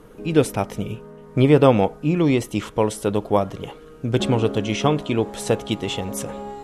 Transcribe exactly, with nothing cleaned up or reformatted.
I do ostatniej. Nie wiadomo, ilu jest ich w Polsce dokładnie. Być może to dziesiątki lub setki tysięcy.